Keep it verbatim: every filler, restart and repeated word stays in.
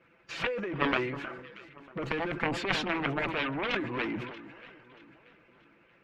say they believe, but they live consistently with what they really believe,